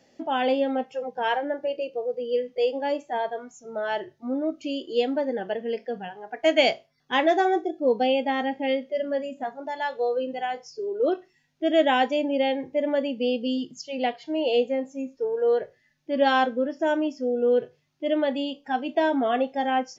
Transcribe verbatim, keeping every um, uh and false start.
பாளையம் மற்றும் காரணம்பேட்டை பகுதியில் தேங்காய் சாதம் சுமார் முன்னூற்றி எண்பது நபர்களுக்கு வழங்கப்பட்டது. அன்னதானத்திற்கு உபயதாரர்கள் திருமதி சகுந்தலா கோவிந்தராஜ் சூலூர், திரு ராஜேந்திரன், திருமதி பேபி, ஸ்ரீ லக்ஷ்மி ஏஜென்சி சூலூர், திரு ஆர் குருசாமி சூலூர், திருமதி கவிதா மாணிக்கராஜ்